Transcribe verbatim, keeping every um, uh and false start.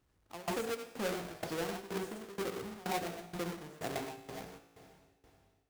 Außerdem können Studenten Wissen über Inhaber Kenntnis erlangt werden.